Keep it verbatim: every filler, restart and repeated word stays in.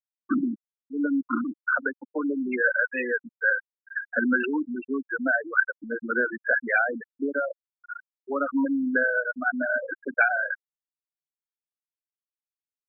ولم حبيت نقول اللي هذا المجهود مجهود جماعي، واحنا في المدارس الساحليه عائله كبيره، ورغم معنى استدعاء